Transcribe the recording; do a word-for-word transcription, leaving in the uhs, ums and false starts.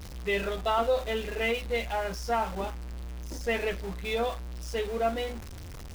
Derrotado el rey de Arsagwa, se refugió seguramente